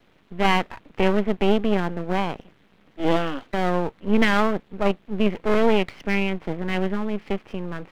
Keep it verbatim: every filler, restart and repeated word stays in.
that there was a baby on the way. Yeah. So, you know, like these early experiences, and I was only fifteen months